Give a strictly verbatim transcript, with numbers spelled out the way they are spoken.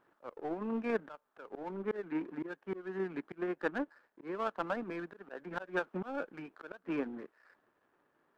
ඔවුන්ගේ දත්ත ඔවුන්ගේ ලිය කියවිලි ලිපි ලේඛන ඒවා තමයි මේ විදිහට වැඩි හරියක්ම ලීක් වෙලා තියෙන්නේ.